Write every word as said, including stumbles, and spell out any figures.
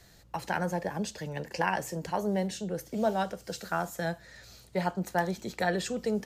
auf der anderen Seite anstrengend. Klar, es sind tausend Menschen, du hast immer Leute auf der Straße. Wir hatten zwei richtig geile Shootings